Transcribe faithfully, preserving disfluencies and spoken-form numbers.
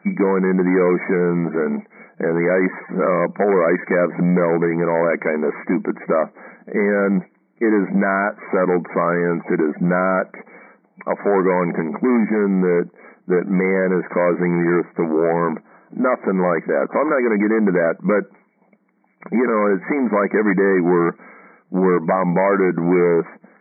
going into the oceans and, and the ice, uh, polar ice caps melting and all that kind of stupid stuff. And it is not settled science. It is not a foregone conclusion that, that man is causing the Earth to warm. Nothing like that. So I'm not going to get into that. But, you know, it seems like every day we're, we're bombarded with